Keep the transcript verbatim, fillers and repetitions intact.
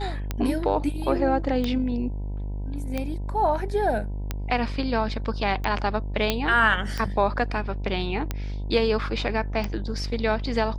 Um Meu porco Deus. correu atrás de mim. Misericórdia. Era filhote, é porque ela tava prenha, ah. a porca tava prenha, e aí eu fui chegar perto dos filhotes, ela